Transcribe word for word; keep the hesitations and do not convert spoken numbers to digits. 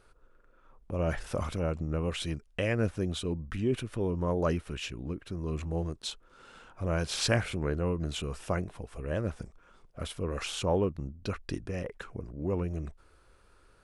But I thought I had never seen anything so beautiful in my life as she looked in those moments, and I had certainly never been so thankful for anything as for her solid and dirty deck when willing and